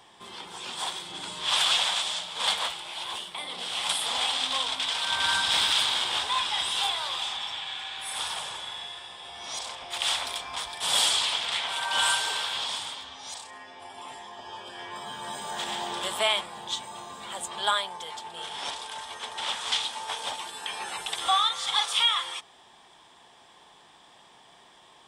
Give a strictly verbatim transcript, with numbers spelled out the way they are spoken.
Revenge has blinded me. Launch attack!